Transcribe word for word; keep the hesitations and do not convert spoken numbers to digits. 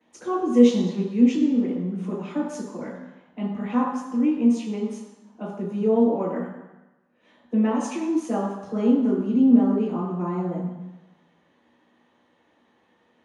These compositions were usually written for the harpsichord and perhaps three instruments of the viol order, the master himself playing the leading melody on the violin.